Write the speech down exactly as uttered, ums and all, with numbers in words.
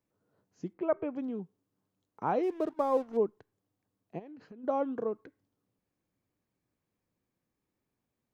Cyclop Avenue, Iberbaum Road, and Hendon Road.